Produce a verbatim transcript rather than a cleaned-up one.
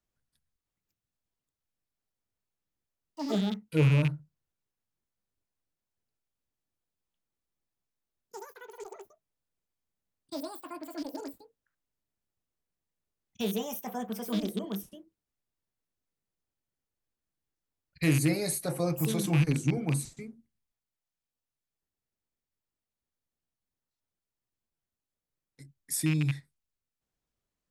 Uhum, aham. Resenha, você tá falando como se fosse um resumo, assim? Resenha, você tá falando como se fosse um resumo, assim? Resenha, você tá falando como se fosse um Sim. resumo, assim? Sim.